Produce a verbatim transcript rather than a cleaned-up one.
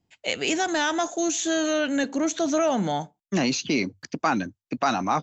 Ε, είδαμε άμαχους νεκρούς στο δρόμο. Ναι, ισχύει. Χτυπάνε. Χτυπάνε αμάχους.